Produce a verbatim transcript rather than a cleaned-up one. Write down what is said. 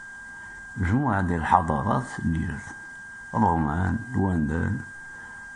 مجموعة ديال الحضارات اللي الرومان، الواندان،